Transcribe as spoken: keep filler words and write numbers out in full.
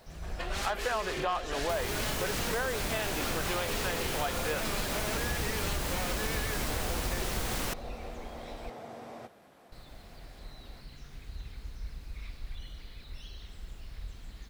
I found it got in the way, but it's very handy for doing things like this.